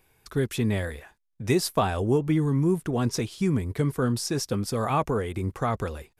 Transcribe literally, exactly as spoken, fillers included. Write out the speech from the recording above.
Description area. This file will be removed once a human confirms systems are operating properly.